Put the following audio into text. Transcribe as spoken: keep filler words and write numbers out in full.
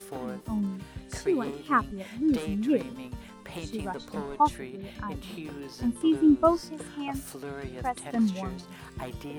forth, creating, daydreaming, painting the poetry in hues and seizing both his hands, a flurry of textures, ideas.